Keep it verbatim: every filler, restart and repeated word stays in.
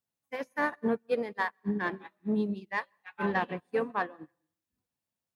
Sesa no tiene la unanimidad en la región valona.